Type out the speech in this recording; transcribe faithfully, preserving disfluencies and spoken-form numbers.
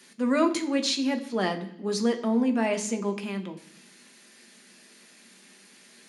The room to which she had fled was lit only by a single candle.